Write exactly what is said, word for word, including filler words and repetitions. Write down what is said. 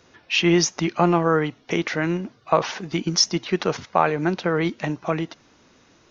She is the honorary patron of the Institute of Parliamentary and Political Science.